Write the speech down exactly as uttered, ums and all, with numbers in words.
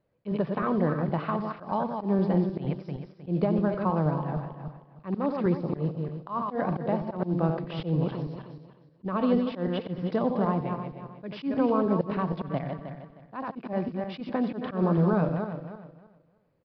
is the founder of the House for All Sinners and Saints in Denver, Colorado, and most recently, author of the best-selling book, Shameless. Nadia's church is still thriving, but she's no longer the pastor there. That's because she spends her time on the road.